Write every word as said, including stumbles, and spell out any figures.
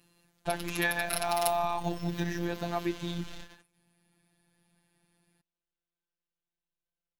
takže ho udržujete nabitý.